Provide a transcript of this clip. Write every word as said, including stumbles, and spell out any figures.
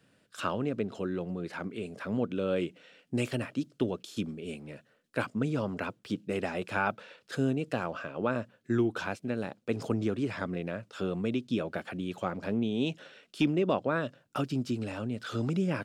เขาเนี่ยเป็นคนลงมือทำเองทั้งหมดเลยในขณะที่ตัวคิมเองเนี่ยกลับไม่ยอมรับผิดใดๆครับเธอเนี่ยกล่าวหาว่าลูคัสนั่นแหละเป็นคนเดียวที่ทำเลยนะเธอไม่ได้เกี่ยวกับคดีความครั้งนี้คิมได้บอกว่าเอาจริงๆแล้วเนี่ยเธอไม่ได้อยาก